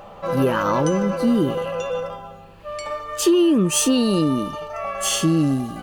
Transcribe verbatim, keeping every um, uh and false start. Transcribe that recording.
摇曳，竟夕起